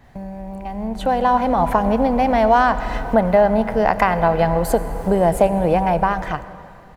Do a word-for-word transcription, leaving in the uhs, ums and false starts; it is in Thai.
งั้นช่วยเล่าให้หมอฟังนิดนึงได้ไหมว่าเหมือนเดิมนี่คืออาการเรายังรู้สึกเบื่อเซ็งหรือยังไงบ้างค่ะ